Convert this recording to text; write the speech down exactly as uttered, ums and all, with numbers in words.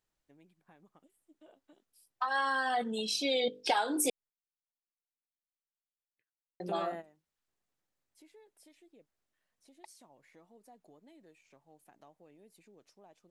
能明白吗？啊，你是长姐吗？对，其实其实也，其实小时候在国内的时候反倒会，因为其实我出来出